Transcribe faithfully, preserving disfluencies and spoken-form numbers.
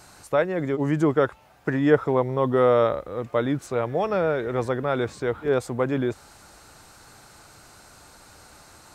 Здание, где увидел, как приехало много полиции, ОМОНа, разогнали всех и освободили